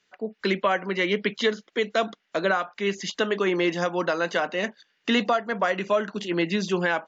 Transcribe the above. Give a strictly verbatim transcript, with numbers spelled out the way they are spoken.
आपको clip art में जाइए, पिक्चर्स पे, तब अगर आपके सिस्टम में कोई इमेज है वो डालना चाहते हैं, क्लिप आर्ट में बाय डिफॉल्ट कुछ इमेजेस जो हैं आप